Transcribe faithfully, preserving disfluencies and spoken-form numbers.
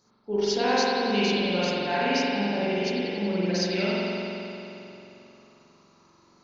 Cursà estudis universitaris en periodisme i comunicació.